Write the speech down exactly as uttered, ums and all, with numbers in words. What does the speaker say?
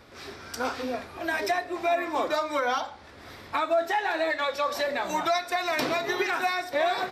No, thank you very much. Don't worry. I go tell her no talk say now. You don't tell her, don't give me transport.